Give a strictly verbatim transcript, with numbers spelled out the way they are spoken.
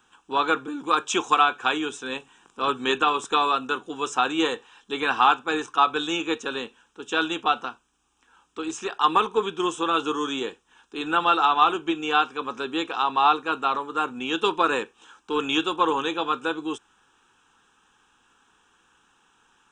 वो अगर बिल्कुल अच्छी खुराक खाई उसने और मैदा उसका अंदर कुव्वत सारी है, लेकिन हाथ पैर इस काबिल नहीं कि चलें, तो चल नहीं पाता। तो इसलिए अमल को भी दुरुस्त होना ज़रूरी है। तो इन्नमल आमालु बिन्नियात का मतलब ये कि अमाल का दारोमदार नीयतों पर है। तो नीयतों पर होने का मतलब है कि